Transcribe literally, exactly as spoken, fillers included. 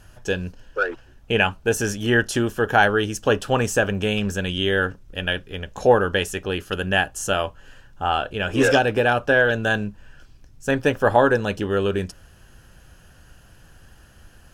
and right. you know, this is year two for Kyrie. He's played twenty-seven games in a year, in a in a quarter basically for the Nets. So, uh, you know, he's yeah. got to get out there, and then same thing for Harden, like you were alluding to.